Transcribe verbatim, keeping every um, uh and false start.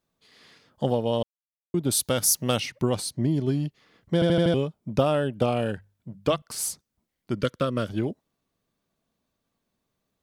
On va avoir un peu de Super Smash Bros. Melee, mais Dire Dire Docks de Docteur Mario.